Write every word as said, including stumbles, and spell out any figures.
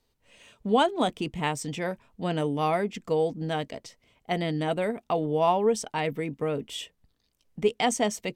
One lucky passenger won a large gold nugget, and another a walrus ivory brooch. The S S